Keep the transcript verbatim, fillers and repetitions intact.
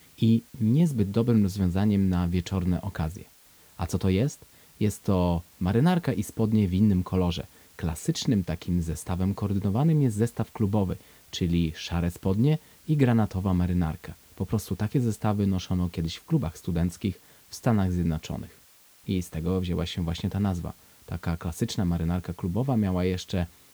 i niezbyt dobrym rozwiązaniem na wieczorne okazje. A co to jest? Jest to marynarka i spodnie w innym kolorze. Klasycznym takim zestawem koordynowanym jest zestaw klubowy, czyli szare spodnie i granatowa marynarka. Po prostu takie zestawy noszono kiedyś w klubach studenckich w Stanach Zjednoczonych. I z tego wzięła się właśnie ta nazwa. Taka klasyczna marynarka klubowa miała jeszcze